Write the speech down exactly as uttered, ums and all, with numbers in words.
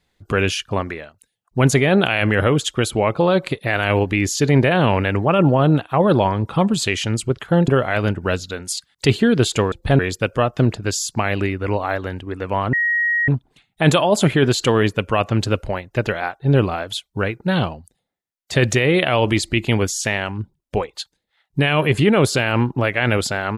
British Columbia. Once again, I am your host, Chris Wakaluk, and I will be sitting down in one-on-one, hour-long conversations with current island residents to hear the stories that brought them to this smiley little island we live on, and to also hear the stories that brought them to the point that they're at in their lives right now. Today, I will be speaking with Sam Boyte. Now, if you know Sam, like I know Sam,